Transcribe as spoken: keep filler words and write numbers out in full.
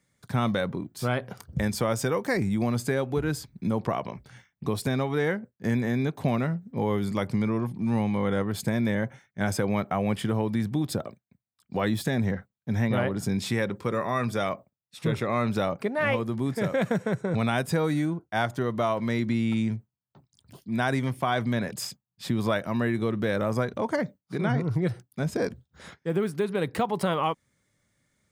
combat boots. Right. And so I said, okay, you want to stay up with us? No problem. Go stand over there in, in the corner, or it was like the middle of the room or whatever. Stand there. And I said, I want, I want you to hold these boots up while you stand here and hang right. out with us. And she had to put her arms out, stretch her arms out, Good night. and hold the boots up. When I tell you, after about maybe not even five minutes, she was like, I'm ready to go to bed. I was like, okay, good night. That's it. Yeah, there was, there's been a couple times.